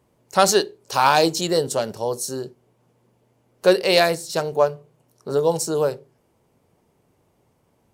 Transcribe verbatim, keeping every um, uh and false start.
它是台积电转投资，跟 A I 相关，人工智慧。